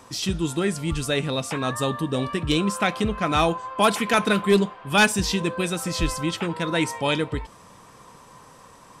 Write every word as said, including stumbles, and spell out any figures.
assistir os dois vídeos aí relacionados ao Tudão T Games, tá aqui no canal. Pode ficar tranquilo, vai assistir, depois assistir esse vídeo que eu não quero dar spoiler, porque...